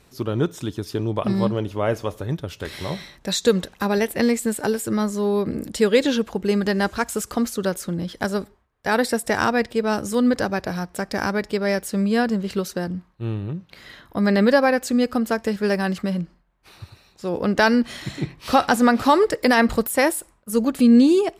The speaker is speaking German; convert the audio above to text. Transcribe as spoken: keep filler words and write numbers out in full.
oder Nützliches hier nur beantworten, mhm. wenn ich weiß, was dahinter steckt, ne? Das stimmt, aber letztendlich sind es alles immer so theoretische Probleme, denn in der Praxis kommst du dazu nicht. Also dadurch, dass der Arbeitgeber so einen Mitarbeiter hat, sagt der Arbeitgeber ja zu mir, den will ich loswerden. Mhm. Und wenn der Mitarbeiter zu mir kommt, sagt er, ich will da gar nicht mehr hin. So, und dann, also man kommt in einem Prozess so gut wie nie